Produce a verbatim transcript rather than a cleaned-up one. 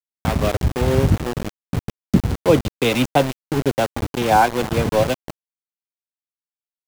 Agora tô, tô... Pô, diferença absurda, tá? Comprei água ali agora.